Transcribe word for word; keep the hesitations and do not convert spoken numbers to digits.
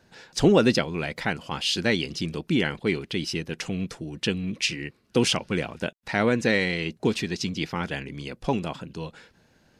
从我的角度来看的话，时代演进都必然会有这些的冲突争执，都少不了的。台湾在过去的经济发展里面也碰到很多